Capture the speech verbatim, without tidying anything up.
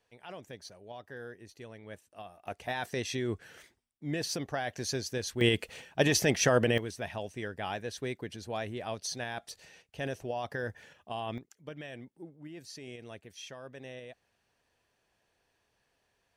I don't think so. Walker is dealing with uh, a calf issue. Missed some practices this week. I just think Charbonnet was the healthier guy this week, which is why he outsnapped Kenneth Walker. Um, but, man, we have seen, like, if Charbonnet